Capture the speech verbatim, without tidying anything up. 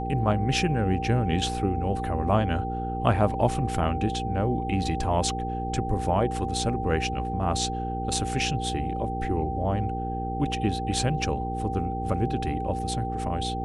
In my missionary journeys through North Carolina, I have often found it no easy task to provide for the celebration of Mass a sufficiency of pure wine, which is essential for the validity of the sacrifice.